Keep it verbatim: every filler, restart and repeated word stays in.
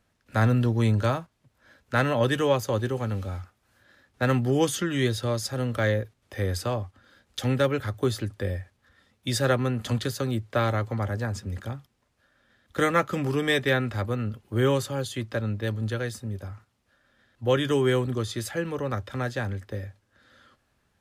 나는 누구인가? 나는 어디로 와서 어디로 가는가? 나는 무엇을 위해서 사는가에 대해서 정답을 갖고 있을 때 이 사람은 정체성이 있다라고 말하지 않습니까? 그러나 그 물음에 대한 답은 외워서 할 수 있다는 데 문제가 있습니다. 머리로 외운 것이 삶으로 나타나지 않을 때